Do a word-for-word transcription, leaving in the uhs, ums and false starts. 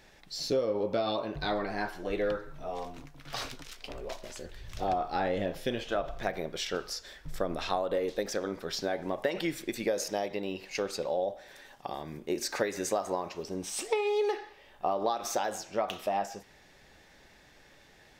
So about an hour and a half later, um, can't really walk past there. Uh, I have finished up packing up the shirts from the holiday. Thanks everyone for snagging them up. Thank you if you guys snagged any shirts at all. Um, it's crazy. This last launch was insane. Uh, a lot of sizes dropping fast.